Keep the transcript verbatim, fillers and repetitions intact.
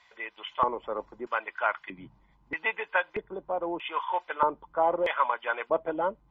د دوستانو سره په دې باندې کار کوي. د دې د تطبیق لپاره اوس یو ښه پلان پکار دی، همه جانبه پلان